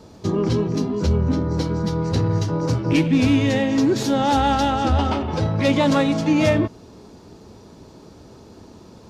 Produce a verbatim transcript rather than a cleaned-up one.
Y piensa que ya no hay tiempo